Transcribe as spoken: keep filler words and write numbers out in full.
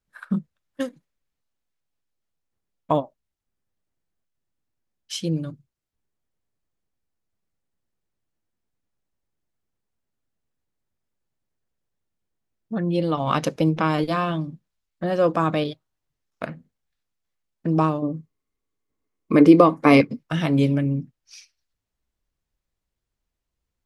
ออกชินเนาะวันเย็นเหรออาจจะเป็นปลาย่างน่าจะเอาปลาไปมันเบาเหมือนที่บอกไปอาหารเย็นมัน